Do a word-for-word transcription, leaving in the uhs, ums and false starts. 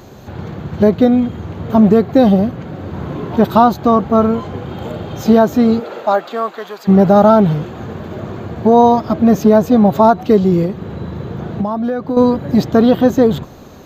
लेकिन हम देखते हैं कि ख़ास तौर पर सियासी पार्टियों के जो ज़िम्मेदारान हैं वो अपने सियासी मफाद के लिए मामले को इस तरीक़े से